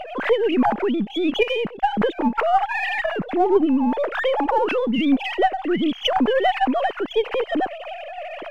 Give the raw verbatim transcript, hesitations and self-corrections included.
C'est ma politique état de son corps pour vous montrer encore aujourd'hui la position de la femme dans la société.